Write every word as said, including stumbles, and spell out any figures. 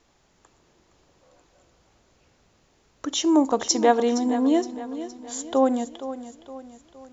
почему как тебя временно нет стонет